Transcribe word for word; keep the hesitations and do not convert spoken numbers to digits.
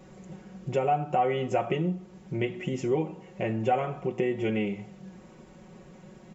Jalan Tari Zapin, Makepeace Road and Jalan Puteh Jerneh.